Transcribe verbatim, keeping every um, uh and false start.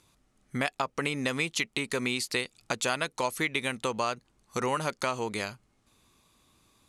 ਮੈਂ ਆਪਣੀ ਨਵੀਂ ਚਿੱਟੀ ਕਮੀਜ਼ 'ਤੇ ਅਚਾਨਕ ਕੌਫੀ ਡਿੱਗਣ ਤੋਂ ਬਾਅਦ ਰੋਣ ਹੱਕਾ ਹੋ ਗਿਆ।